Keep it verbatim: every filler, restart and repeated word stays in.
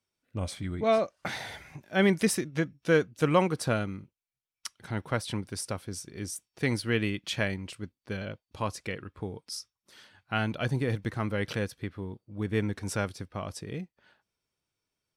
last few weeks? Well, I mean, this the the, the longer term kind of question with this stuff is is things really changed with the Partygate reports. And I think it had become very clear to people within the Conservative Party